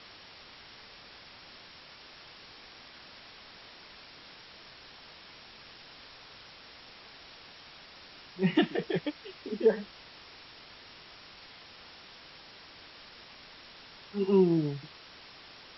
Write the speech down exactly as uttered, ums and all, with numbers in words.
Iya. Mhm.